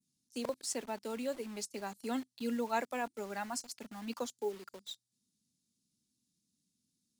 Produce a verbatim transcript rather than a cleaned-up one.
observatorio de investigación y un lugar para programas astronómicos públicos.